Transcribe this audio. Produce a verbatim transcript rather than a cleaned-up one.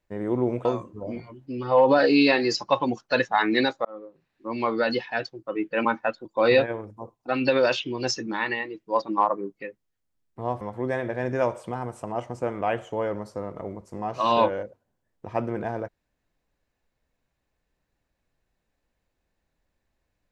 يعني بيقولوا ممكن اه ما هو بقى ايه يعني ثقافة مختلفة عننا، فهم بيبقى دي حياتهم فبيتكلموا عن حياتهم القوية. ايوه بالظبط. الكلام ده مبيبقاش مناسب معانا يعني في الوطن العربي وكده. اه فالمفروض يعني الاغاني دي لو تسمعها ما تسمعهاش مثلا لعيل صغير مثلا، او ما تسمعهاش اه آه، لحد من اهلك.